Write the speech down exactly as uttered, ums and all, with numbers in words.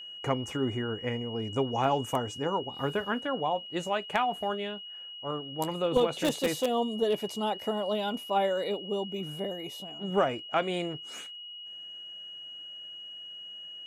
come through here annually. The wildfires. There are, are there aren't there wild? Is like California or one of those Look, western just states? Just assume that if it's not currently on fire, it will be very soon. Right. I mean,